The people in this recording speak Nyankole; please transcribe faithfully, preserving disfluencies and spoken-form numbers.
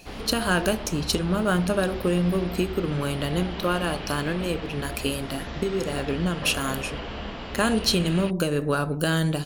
kyahagati kirimu abantu abarikurenga obuka ikumi mwenda n'emitwaro ataano n'ebiri na kenda bibiri abiri na mushanju kandi kiinemu obugabe bwa Buganda.